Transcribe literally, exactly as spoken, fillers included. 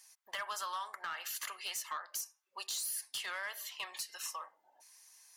There was a long knife through his heart, which skewered him to the floor.